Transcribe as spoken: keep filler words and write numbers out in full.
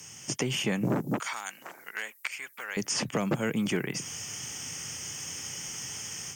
station, Khan recuperates from her injuries.